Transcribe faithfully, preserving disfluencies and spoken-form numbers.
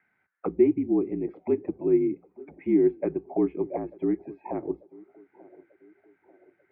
A baby boy inexplicably appears at the porch of Asterix's house.